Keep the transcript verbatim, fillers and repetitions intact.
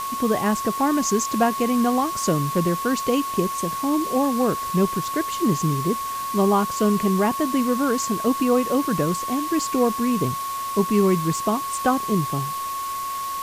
People to ask a pharmacist about getting naloxone for their first aid kits at home or work. No prescription is needed. Naloxone can rapidly reverse an opioid overdose and restore breathing. opioid response dot info